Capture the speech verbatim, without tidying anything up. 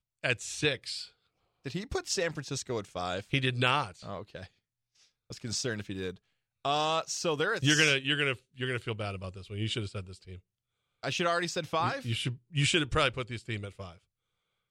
at six. Did he put San Francisco at five? He did not. Oh, okay. I was concerned if he did. Uh, so they're at you're gonna you're gonna you're gonna feel bad about this one. You should have said this team. I should have already said five. You, you should you should have probably put this team at five.